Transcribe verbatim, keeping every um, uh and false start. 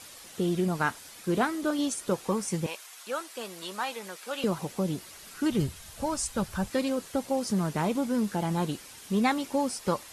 ているのがグランドイーストコースで よんてんに マイルの距離を誇り、フルコースとパトリオットコースの大部分からなり、南コースと